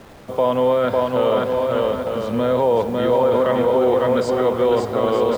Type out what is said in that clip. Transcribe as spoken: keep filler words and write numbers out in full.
Pánové, pánové, z mého bývalého ranku dneska byl